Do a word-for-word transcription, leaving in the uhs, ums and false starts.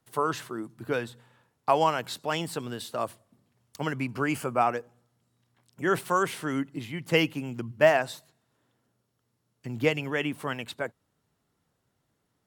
first fruit because I want to explain some of this stuff. I'm going to be brief about it. Your first fruit is you taking the best and getting ready for an expected.